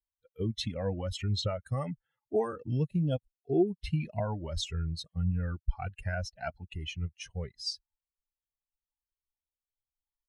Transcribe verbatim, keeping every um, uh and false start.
O T R westerns dot com or looking up O T R Westerns on your podcast application of choice.